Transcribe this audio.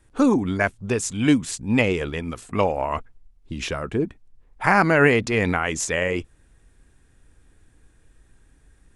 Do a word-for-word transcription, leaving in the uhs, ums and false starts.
"Who left this loose nail in the floor?" he shouted. "Hammer it in, I say."